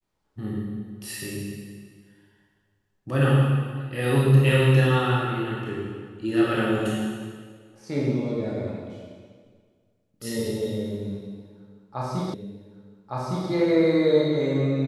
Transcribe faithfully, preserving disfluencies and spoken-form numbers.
Mm, sí. Bueno, es un, es un tema bien amplio y da para mucho. Sin duda que da para mucho. Sí. Em, así que, así que em,